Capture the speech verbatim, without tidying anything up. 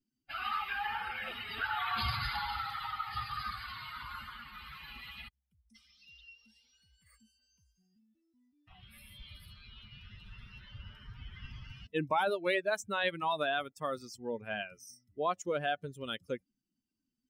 And by the way, that's not even all the avatars this world has. Watch what happens when I click